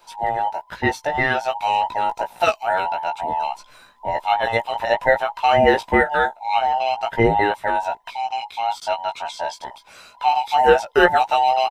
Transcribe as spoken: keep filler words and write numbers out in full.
Krista is a partner to fit her in the journals. If I had given for the perfect kindness partner, I am the king of friends and P D Q signature systems. P D Q has everything